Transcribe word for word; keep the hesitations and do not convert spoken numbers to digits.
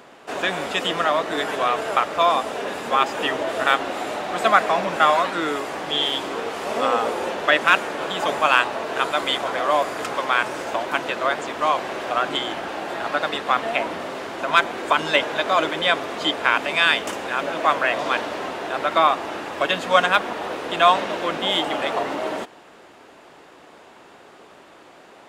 ซึ่งชื่อทีมของเราก็คือตัวปากท่อวาล์วสตีลนะครับคุณสมบัติของหุ่นเราก็คือมีใบพัดที่ทรงพลังนะครับและมีความเร็วรอบถึงประมาณ สองพันเจ็ดร้อยห้าสิบ รอบต่อนาทีนะครับแล้วก็มีความแข็งสามารถฟันเหล็กและก็อลูมิเนียมฉีกขาดได้ง่ายนะครับด้วยความแรงของมันนะครับแล้วก็ขอเชิญชวนนะครับพี่น้องทุกคนที่อยู่ในของ